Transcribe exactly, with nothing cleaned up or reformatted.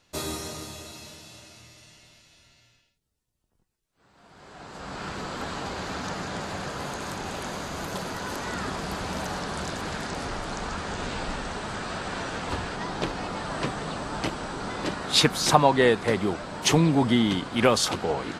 십삼억의 대륙 중국이 일어서고 있다.